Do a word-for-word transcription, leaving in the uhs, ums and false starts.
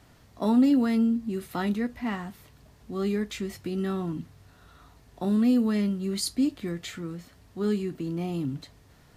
Only when you find your path will your truth be known. Only when you speak your truth will you be named.